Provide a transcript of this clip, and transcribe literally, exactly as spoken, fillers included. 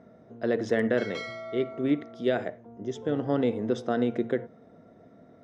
Alexander ने एक tweet किया है जिसमें उन्होंने हिंदुस्तानी क्रिकेट